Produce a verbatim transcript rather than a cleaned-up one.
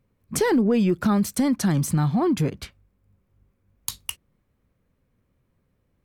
ten wey you count ten times na one hundred.